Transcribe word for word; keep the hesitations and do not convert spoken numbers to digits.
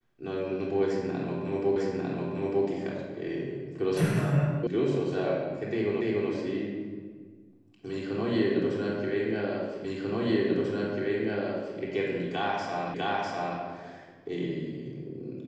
No, no, no puedo decir nada, no, no me puedo decir nada, no, no me puedo quejar. Eh, conocí incluso, o sea, gente que, cono- que conocí me dijo, no, oye, la próxima vez que venga, me dijo, no, oye, la próxima vez que venga, eh, quédate en mi casa, casa. eh,